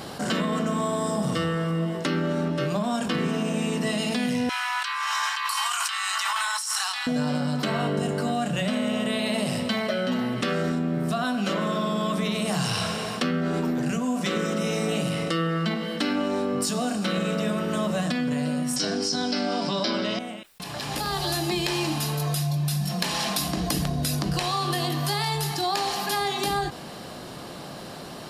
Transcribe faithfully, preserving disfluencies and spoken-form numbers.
Da percorrere, vanno via ruvidi, giorni di un novembre senza nuvole. Parlami come il vento fra gli altri.